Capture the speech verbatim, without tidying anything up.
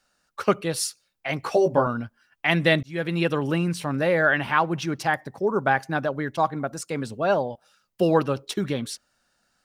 Cookus, and Colburn. And then do you have any other leans from there? And how would you attack the quarterbacks now that we are talking about this game as well for the two games?